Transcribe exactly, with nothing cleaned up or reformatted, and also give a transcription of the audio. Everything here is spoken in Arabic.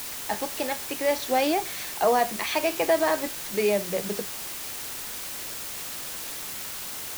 افك نفسي كده شويه، او هتبقى حاجه كده بقى بت... بت...